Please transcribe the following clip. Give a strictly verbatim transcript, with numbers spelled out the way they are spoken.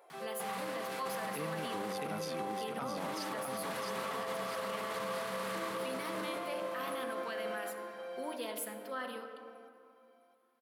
La segunda esposa de su marido, que no gusta sus ojos. Finalmente, Ana no puede más, huye al santuario